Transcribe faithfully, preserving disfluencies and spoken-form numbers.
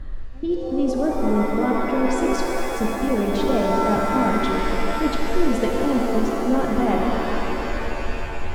These workmen walk through six quarts of beer each day without lunch, which proves that Grandpa's not dead.